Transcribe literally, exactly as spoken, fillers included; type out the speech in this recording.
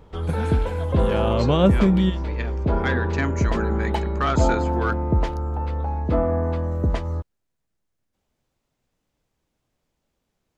やばすぎ。We have higher temperature to make the process work.